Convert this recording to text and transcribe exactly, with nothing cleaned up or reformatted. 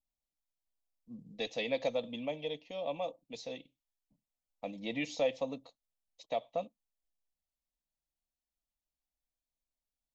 Detayına kadar bilmen gerekiyor ama mesela hani yedi yüz sayfalık kitaptan